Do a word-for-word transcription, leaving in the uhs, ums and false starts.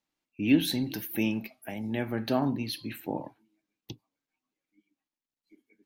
You seem to think I never done this before.